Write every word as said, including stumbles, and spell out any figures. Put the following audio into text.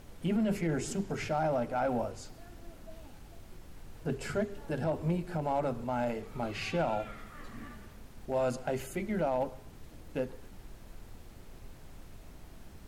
Even if you're super shy like I was, the trick that helped me come out of my, my shell was I figured out that